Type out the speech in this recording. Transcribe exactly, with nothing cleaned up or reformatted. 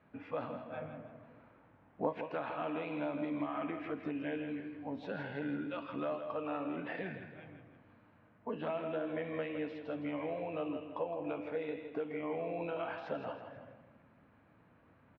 الفهم، وافتح علينا بمعرفة العلم، وسهل أخلاقنا بالحلم، واجعلنا ممن يستمعون القول فيتبعون أحسنه.